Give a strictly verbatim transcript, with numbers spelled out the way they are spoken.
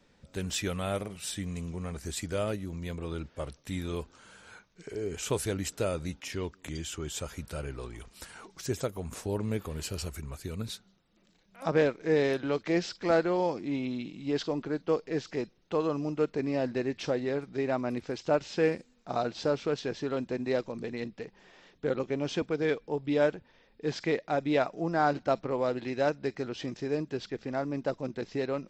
Tensionar sin ninguna necesidad, y un miembro del Partido eh, Socialista ha dicho que eso es agitar el odio. ¿Usted está conforme con esas afirmaciones? A ver, eh, lo que es claro y, y es concreto es que todo el mundo tenía el derecho ayer de ir a manifestarse a Alsasua si así lo entendía conveniente. Pero lo que no se puede obviar es que había una alta probabilidad de que los incidentes que finalmente acontecieron